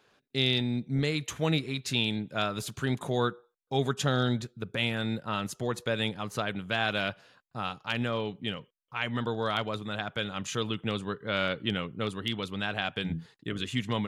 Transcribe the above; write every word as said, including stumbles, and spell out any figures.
In May twenty eighteen, uh, the Supreme Court overturned the ban on sports betting outside Nevada. Uh, I know, you know, I remember where I was when that happened. I'm sure Luke knows where, uh, you know, knows where he was when that happened. It was a huge moment